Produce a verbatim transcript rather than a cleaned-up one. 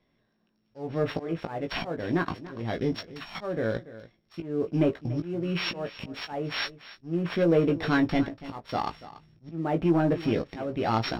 Over forty-five, it's harder. Not really hard. It's, it's harder to make really short, concise, niche-related content that pops off. You might be one of the few. That would be awesome.